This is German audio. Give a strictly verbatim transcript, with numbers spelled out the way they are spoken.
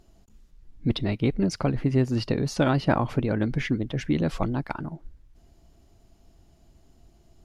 Mit dem Ergebnis qualifizierte sich der Österreicher auch für die Olympischen Winterspiele von Nagano.